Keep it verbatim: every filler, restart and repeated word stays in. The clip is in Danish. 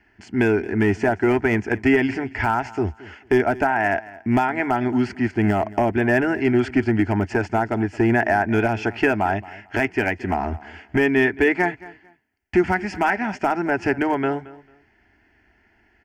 med, med især girlbands, at det er ligesom castet, øh, og der er mange, mange udskiftninger, og blandt andet en udskiftning, vi kommer til at snakke om lidt senere, er noget, der har chokeret mig rigtig, rigtig meget. Men øh, Becca, det er jo faktisk mig, der har startet med at tage et nummer med.